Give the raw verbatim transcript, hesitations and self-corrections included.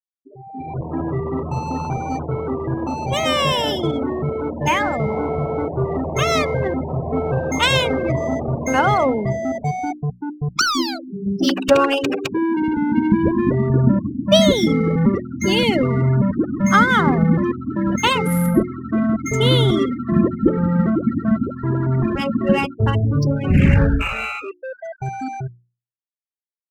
Yay! L M N O. Keep going. B Q R S T. Red, red button.